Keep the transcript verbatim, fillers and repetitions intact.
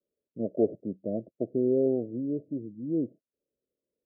não curti tanto, porque eu vi esses dias